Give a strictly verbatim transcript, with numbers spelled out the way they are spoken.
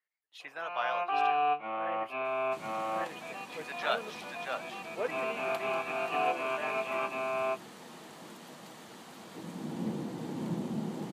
She's not a biologist, Jim. I understand. I understand. She's a judge. She's a judge. What do you need to be to do what